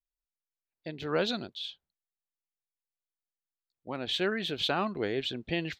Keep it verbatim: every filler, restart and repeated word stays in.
into resonance. When a series of sound waves impinge